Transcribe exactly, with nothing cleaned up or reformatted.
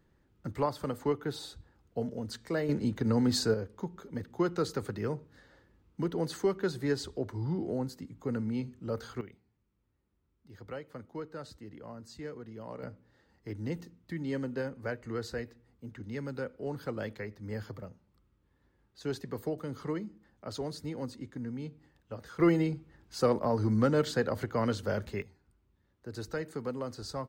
In plaas van 'n fokus om ons klein ekonomiese koek met kwotas te verdeel, moet ons fokus wees op hoe ons die ekonomie laat groei. Die gebruik van kwotas deur die A N C oor die jare het net toenemende werkloosheid en toenemende ongelykheid meegebring. Soos die bevolking groei, as ons nie ons ekonomie laat groei nie, sal al hoe minder Suid-Afrikaners werk hê. Dit is tyd vir Binnelandse Sake